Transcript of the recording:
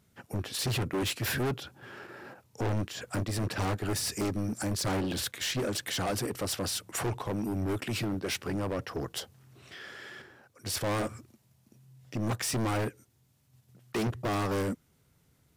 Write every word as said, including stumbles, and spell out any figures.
und sicher durchgeführt. Und an diesem Tag riss eben ein Seil. Das geschah also, geschah also etwas, was vollkommen unmöglich ist, und der Springer war tot. Und es war die maximal denkbare